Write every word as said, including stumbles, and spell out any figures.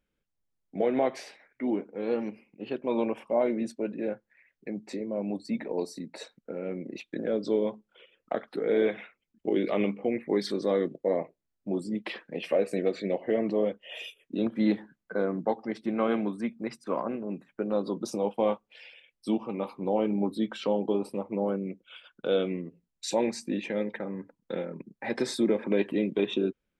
Moin Max, du, ähm, ich hätte mal so eine Frage, wie es bei dir im Thema Musik aussieht. Ähm, ich bin ja so aktuell wo ich, an einem Punkt, wo ich so sage, boah, Musik, ich weiß nicht, was ich noch hören soll. Irgendwie ähm, bockt mich die neue Musik nicht so an und ich bin da so ein bisschen auf der Suche nach neuen Musikgenres, nach neuen ähm, Songs, die ich hören kann. Ähm, hättest du da vielleicht irgendwelche